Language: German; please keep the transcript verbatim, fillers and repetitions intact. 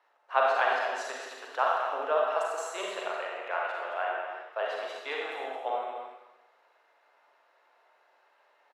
Habe ich eigentlich alles richtig bedacht oder passt das Rähmchen am Ende gar nicht mehr rein, weil ich mich irgendwo um